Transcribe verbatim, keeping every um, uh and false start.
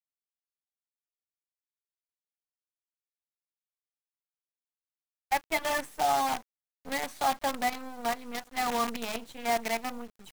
É porque não é só, não é só também o alimento, né? O ambiente, ele agrega muito